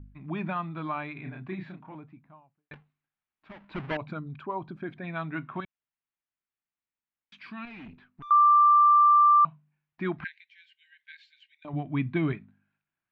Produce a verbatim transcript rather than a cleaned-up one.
with underlay in a decent quality carpet, top to bottom, twelve to fifteen hundred quid. Trade. Deal packages where investors, we know what we're doing.